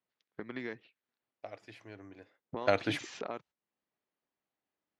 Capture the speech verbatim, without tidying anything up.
Family Guy. Tartışmıyorum bile. One Tartış- Piece art-